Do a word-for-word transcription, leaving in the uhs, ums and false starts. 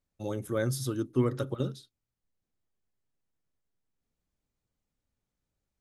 como influencers o youtuber, ¿te acuerdas?